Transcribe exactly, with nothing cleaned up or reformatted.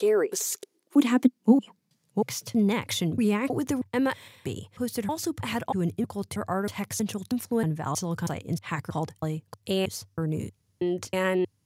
scary. What happened? Oh. Next connection react with the M B posted also had to an inculture art of tech central influence Val Silicon site in hacker called A S or News and and